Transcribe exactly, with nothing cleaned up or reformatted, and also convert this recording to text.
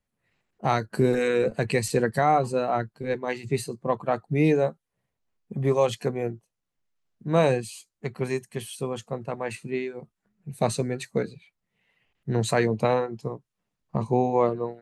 Há que aquecer a casa, há que é mais difícil de procurar comida, biologicamente. Mas acredito que as pessoas, quando está mais frio, façam menos coisas. Não saiam tanto à rua, não,